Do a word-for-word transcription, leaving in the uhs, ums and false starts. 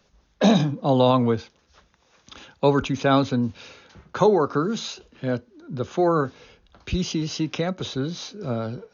along with over two thousand co-workers at the four P C C campuses, uh,